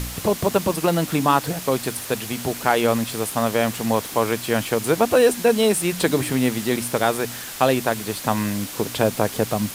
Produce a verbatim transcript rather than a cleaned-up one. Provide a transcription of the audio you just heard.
Po, potem pod względem klimatu, jak ojciec w te drzwi puka i one się zastanawiają, czy mu otworzyć i on się odzywa, to, jest, to nie jest nic, czego byśmy nie widzieli sto razy, ale i tak gdzieś tam, kurczę, takie tam